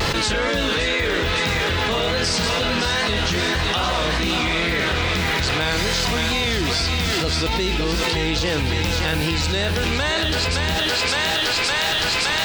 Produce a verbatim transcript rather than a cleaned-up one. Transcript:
The big occasion, and he's never managed, managed, managed, managed, managed.